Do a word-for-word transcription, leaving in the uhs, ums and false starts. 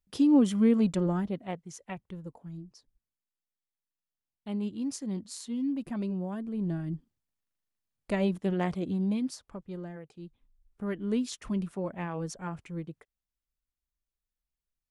king was really delighted at this act of the Queen's, and the incident, soon becoming widely known, gave the latter immense popularity for at least twenty-four hours after it occurred.